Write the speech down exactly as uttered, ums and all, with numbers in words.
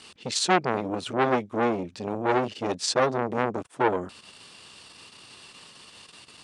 He certainly was really grieved in a way he had seldom been before.